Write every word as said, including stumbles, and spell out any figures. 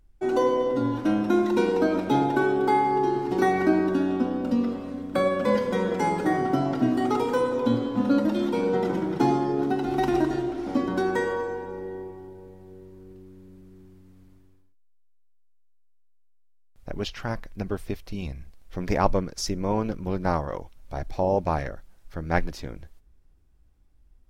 That was track number fifteen, from the album Simone Molinaro by Paul Beyer, from Magnatune.